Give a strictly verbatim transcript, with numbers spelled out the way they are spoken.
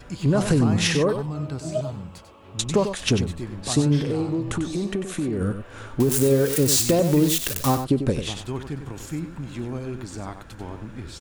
Nothing short structure seemed able to interfere with their established occupation.